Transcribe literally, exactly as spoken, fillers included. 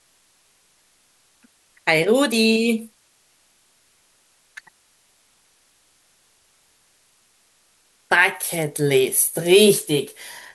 Hi Rudi. Bucketlist, richtig.